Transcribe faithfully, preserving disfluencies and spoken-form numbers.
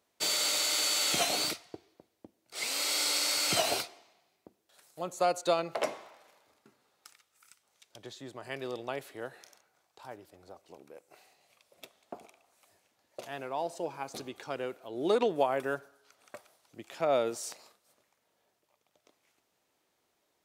Once that's done, I just use my handy little knife here, tidy things up a little bit. And it also has to be cut out a little wider because